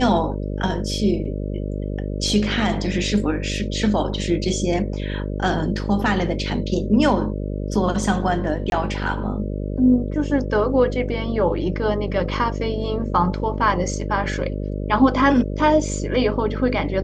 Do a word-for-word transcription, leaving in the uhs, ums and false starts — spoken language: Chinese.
有呃去去看，就是是否是是否就是这些嗯、呃、脱发类的产品，你有做相关的调查吗？嗯，就是德国这边有一个那个咖啡因防脱发的洗发水，然后它、嗯、它洗了以后就会感觉